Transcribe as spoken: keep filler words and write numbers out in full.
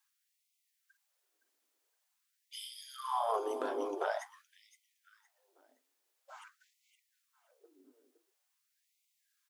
哦，明白明白。